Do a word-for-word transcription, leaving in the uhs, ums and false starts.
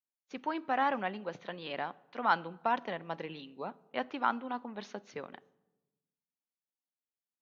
Si può imparare una lingua straniera trovando un partner madrelingua e attivando una conversazione.